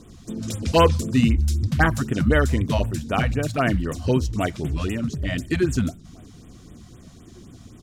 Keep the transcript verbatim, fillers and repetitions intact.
of the African American Golfers Digest. I am your host, Michael Williams, and it is an